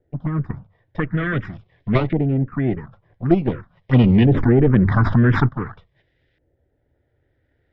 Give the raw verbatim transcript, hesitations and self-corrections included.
accounting, technology, marketing and creative, legal, and administrative and customer support.